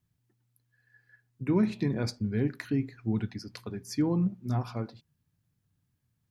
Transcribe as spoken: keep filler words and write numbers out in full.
Durch den Ersten Weltkrieg wurde diese Tradition nachhaltig